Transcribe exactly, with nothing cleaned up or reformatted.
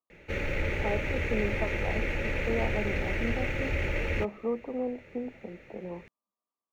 Zeitlich im Vergleich zu früheren Erdentdeckungen Überflutungen sind seltener.